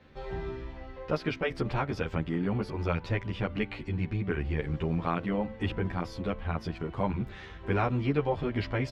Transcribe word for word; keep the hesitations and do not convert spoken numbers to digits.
Das Gespräch zum Tagesevangelium ist unser täglicher Blick in die Bibel hier im Domradio. Ich bin Carsten Döpp, herzlich willkommen. Wir laden jede Woche Gesprächs